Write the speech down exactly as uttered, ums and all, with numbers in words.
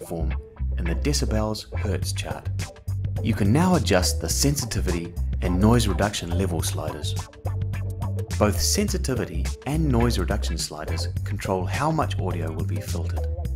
form in the decibels hertz chart. You can now adjust the sensitivity and noise reduction level sliders. Both sensitivity and noise reduction sliders control how much audio will be filtered.